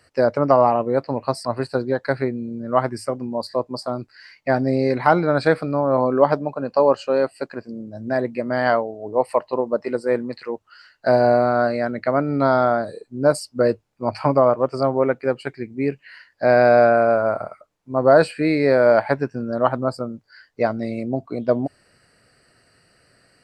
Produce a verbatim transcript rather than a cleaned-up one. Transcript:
تعتمد على عربياتهم الخاصة، ما فيش تشجيع كافي إن الواحد يستخدم مواصلات مثلًا، يعني الحل اللي أنا شايف إنه هو الواحد ممكن يطوّر شوية في فكرة إن النقل الجماعي ويوفّر طرق بديلة زي المترو، آآ يعني كمان آه، الناس بقت معتمدة على عربياتها زي ما باقول لك كده بشكل كبير، آآ ما بقاش في آه، حتّة إن الواحد مثلًا يعني ممكن ده